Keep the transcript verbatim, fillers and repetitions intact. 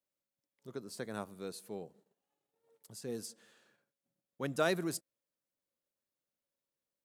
Look at the second half of verse four. It says, when David was